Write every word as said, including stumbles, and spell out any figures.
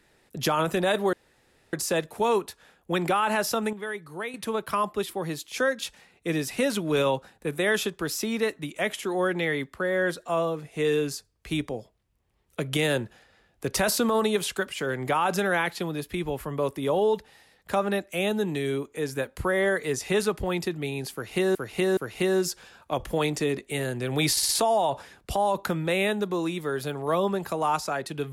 Jonathan Edwards said, quote, "When God has something very great to accomplish for his church, it is his will that there should precede it the extraordinary prayers of his people." Again, the testimony of Scripture and God's interaction with his people from both the Old Covenant and the New is that prayer is his appointed means for his for his for his appointed end. And we saw Paul command the believers in Rome and Colossae to devote